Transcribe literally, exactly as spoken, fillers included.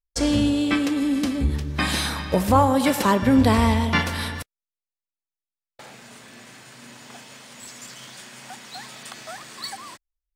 Och vad gör farbrorn där?